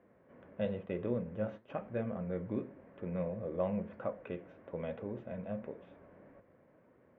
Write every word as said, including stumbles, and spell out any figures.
And if they don't, just chuck them under good to know along with cupcakes, tomatoes and apples.